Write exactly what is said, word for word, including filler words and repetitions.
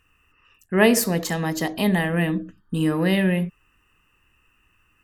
Rais wa chama cha N R M ni Yoweri